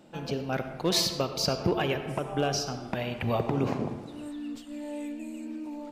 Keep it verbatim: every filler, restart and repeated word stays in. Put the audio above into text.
Injil Markus bab satu ayat empat belas sampai dua puluh.